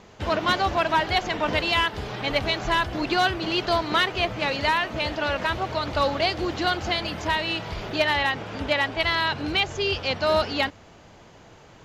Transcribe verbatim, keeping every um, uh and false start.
Formado por Valdés en portería, en defensa Puyol, Milito, Márquez y Vidal, centro del campo con Touré, Johnson y Xavi, y en la delantera Messi, Eto'o y Antonio.